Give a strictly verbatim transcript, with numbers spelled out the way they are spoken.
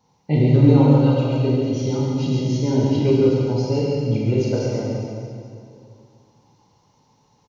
Elle est nommée en l'honneur du mathématicien, physicien et philosophe français du Blaise Pascal.